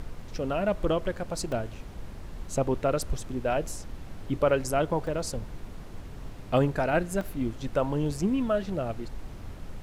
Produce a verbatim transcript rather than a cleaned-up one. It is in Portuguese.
questionar a própria capacidade, sabotar as possibilidades e paralisar qualquer ação. Ao encarar desafios de tamanhos inimagináveis,